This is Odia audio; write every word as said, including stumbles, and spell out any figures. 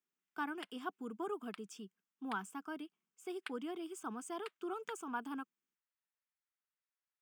କାରଣ ଏହା ପୂର୍ବରୁ ଘଟିଛି। ମୁଁ ଆଶା କରେ ସେହି କୋରିଅର ଏହି ସମସ୍ୟାର ତୁରନ୍ତ ସମାଧାନ